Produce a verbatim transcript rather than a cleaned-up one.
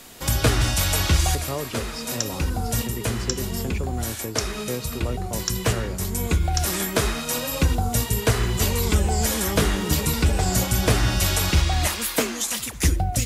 Italjet Airlines can be considered Central America's first low-cost carrier.